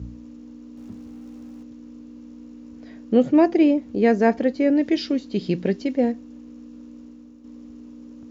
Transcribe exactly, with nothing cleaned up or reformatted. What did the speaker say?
Ну смотри, я завтра тебе напишу стихи про тебя.